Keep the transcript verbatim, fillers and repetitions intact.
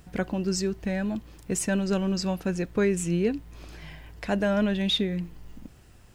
para conduzir o tema. Esse ano os alunos vão fazer poesia. Cada ano a gente